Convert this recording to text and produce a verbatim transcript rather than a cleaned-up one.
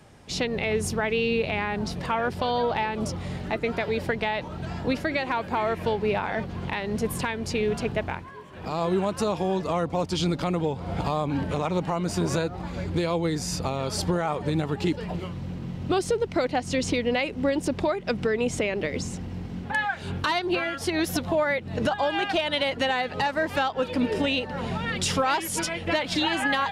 Is ready and powerful, and I think that we forget we forget how powerful we are, and it's time to take that back. Uh, we want to hold our politicians accountable. Um, a lot of the promises that they always uh, spur out, they never keep. Most of the protesters here tonight were in support of Bernie Sanders. I'm here to support the only candidate that I've ever felt with complete trust that he is not